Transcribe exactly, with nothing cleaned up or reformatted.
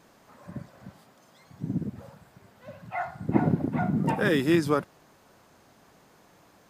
Hey, here's what